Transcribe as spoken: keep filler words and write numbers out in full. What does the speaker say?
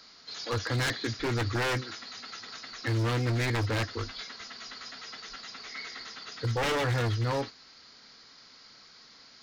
or connected to the grid and run the meter backwards. The boiler has no